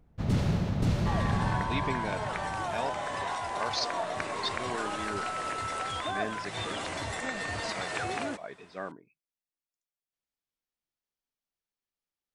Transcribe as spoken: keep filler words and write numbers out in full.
Believing that health arsenal is nowhere near men's equipment, decided to fight his army.